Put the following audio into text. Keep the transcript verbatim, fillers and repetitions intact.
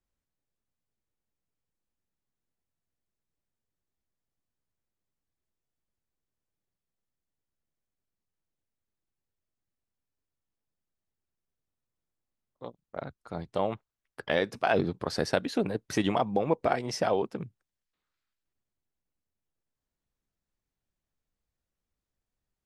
Caraca, então, é, tipo, ah, o processo é absurdo, né? Precisa de uma bomba pra iniciar outra.